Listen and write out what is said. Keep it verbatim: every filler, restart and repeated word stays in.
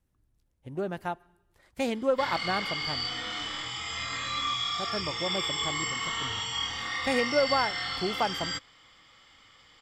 เห็นด้วยไหมครับแค่เห็นด้วยว่าอาบน้ำสำคัญถ้าท่านบอกว่าไม่สำคัญนี่ผมจะเป็นแค่เห็นด้วยว่าถูฟันสำคัญ